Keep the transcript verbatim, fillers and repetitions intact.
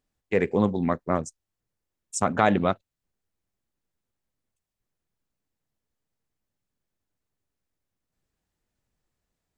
gerek. Onu bulmak lazım. Sa- galiba.